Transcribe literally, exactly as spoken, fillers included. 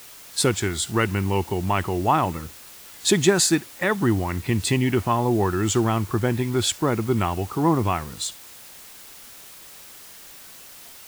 such as Redmond local Michael Wilder, suggests that everyone continue to follow orders around preventing the spread of the novel coronavirus.